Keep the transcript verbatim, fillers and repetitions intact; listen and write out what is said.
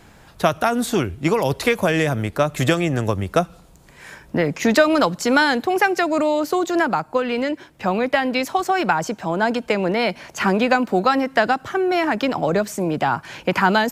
자, 딴술, 이걸 어떻게 관리합니까? 규정이 있는 겁니까? 네, 규정은 없지만 통상적으로 소주나 막걸리는 병을 딴 뒤 서서히 맛이 변하기 때문에 장기간 보관했다가 판매하긴 어렵습니다. 다만